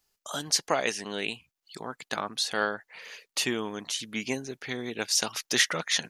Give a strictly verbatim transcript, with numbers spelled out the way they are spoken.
Unsurprisingly, York dumps her too and she begins a period of self-destruction.